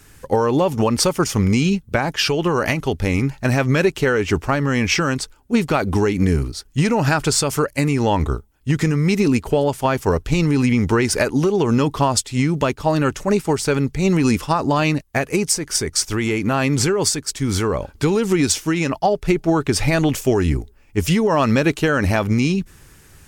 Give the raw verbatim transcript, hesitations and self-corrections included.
or a loved one suffers from knee, back, shoulder, or ankle pain and have Medicare as your primary insurance, we've got great news. You don't have to suffer any longer. You can immediately qualify for a pain-relieving brace at little or no cost to you by calling our twenty-four seven Pain Relief Hotline at eight six six, three eight nine, zero six two zero. Delivery is free and all paperwork is handled for you. If you are on Medicare and have knee,